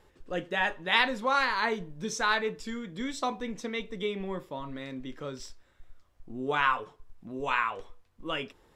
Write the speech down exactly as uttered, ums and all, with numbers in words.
Like, that, that is why I decided to do something to make the game more fun, man, because, wow, wow. Like,